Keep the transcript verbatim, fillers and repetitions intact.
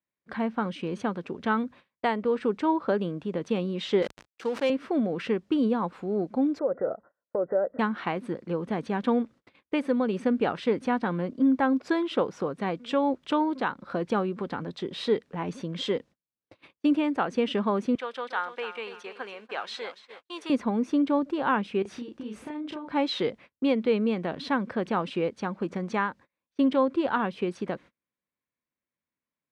开放学校的主张，但多数州和领地的建议是，除非父母是必要服务工作者，否则将孩子留在家中。对此，莫里森表示，家长们应当遵守所在州州长和教育部长的指示来行事。今天早些时候，新州州长贝瑞·杰克连表示，预计从新州第二学期第三周开始，面对面的上课教学将会增加。新州第二学期的